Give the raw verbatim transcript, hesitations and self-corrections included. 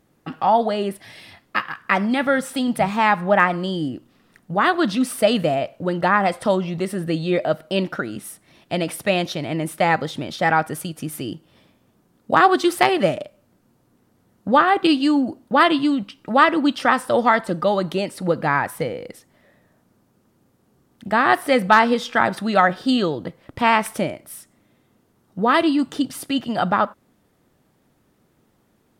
I'm always, I, I never seem to have what I need. Why would you say that when God has told you this is the year of increase and expansion and establishment? Shout out to C T C. Why would you say that? Why do you, why do you, why do we try so hard to go against what God says? God says by his stripes we are healed, past tense. Why do you keep speaking about